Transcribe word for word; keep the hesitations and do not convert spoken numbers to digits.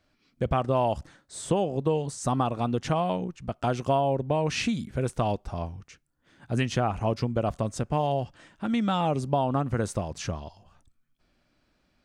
بپرداخت سغد و سمرقند و چاج، به قژغار باشی فرستاد تاج. از این شهرها چون برفتان سپاه، همی مرزبانان فرستاد شاه.